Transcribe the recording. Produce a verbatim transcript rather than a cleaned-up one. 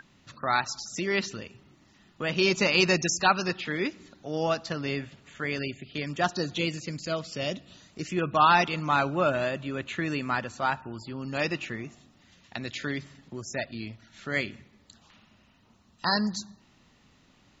of Christ seriously. We're here to either discover the truth or to live freely for him. Just as Jesus himself said, if you abide in my word, you are truly my disciples. You will know the truth, and the truth will set you free. And